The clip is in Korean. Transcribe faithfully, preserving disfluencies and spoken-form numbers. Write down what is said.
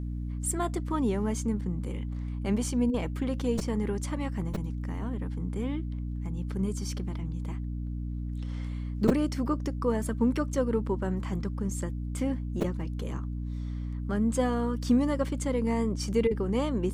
스마트폰 이용하시는 분들 엠비씨 미니 애플리케이션으로 참여 가능하니까요. 여러분들 많이 보내주시기 바랍니다. 노래 두 곡 듣고 와서 본격적으로 보밤 단독 콘서트 이어갈게요. 먼저 김윤아가 피처링한 G드래곤의